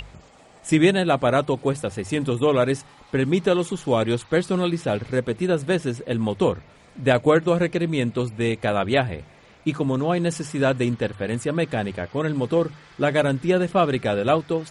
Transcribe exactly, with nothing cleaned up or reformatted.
Si bien el aparato cuesta seiscientos dólares, permite a los usuarios personalizar repetidas veces el motor, de acuerdo a requerimientos de cada viaje. Y como no hay necesidad de interferencia mecánica con el motor, la garantía de fábrica del auto